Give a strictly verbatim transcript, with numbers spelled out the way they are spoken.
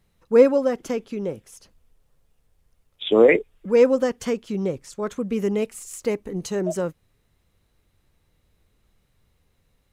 Where will that take you next? Sorry? Where will that take you next? What would be the next step in terms of